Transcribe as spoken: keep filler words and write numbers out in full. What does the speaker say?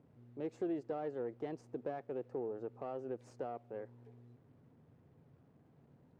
Make sure these dies are against the back of the tool. There's a positive stop there.